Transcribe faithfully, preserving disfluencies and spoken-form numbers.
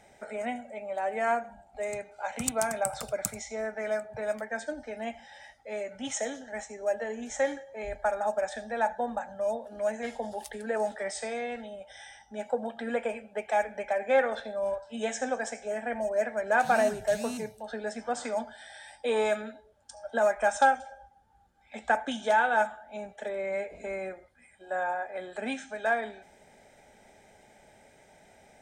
Tiene en el área de arriba, en la superficie de la, de la embarcación, tiene eh, diésel, residual de diésel eh, para la operación de las bombas. No, no es el combustible Bunker C ni, ni es combustible que, de, car, de carguero, sino, y eso es lo que se quiere remover, ¿verdad? Para evitar cualquier posible situación. Eh, la barcaza está pillada entre eh, la, el reef, ¿verdad? El,